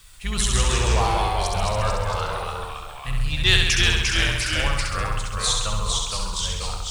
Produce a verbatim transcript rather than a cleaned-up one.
He was really alive, as thou art heard, and he did truly transform into a stone, stone, stone,